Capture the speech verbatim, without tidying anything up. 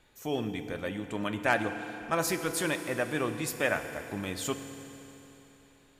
fondi per l'aiuto umanitario, ma la situazione è davvero disperata, come sotto